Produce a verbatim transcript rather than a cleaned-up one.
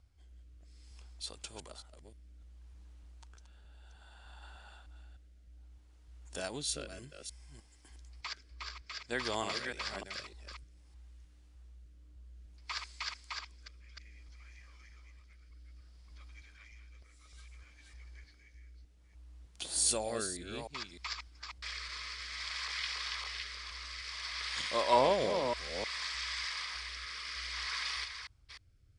So Toba. That was sudden. They're gone already, aren't they? Sorry. Uh oh.